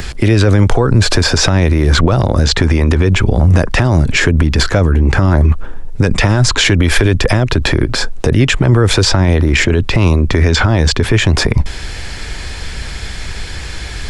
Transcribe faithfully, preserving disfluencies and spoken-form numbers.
It is of importance to society as well as to the individual that talent should be discovered in time, that tasks should be fitted to aptitudes that each member of society should attain to his highest efficiency.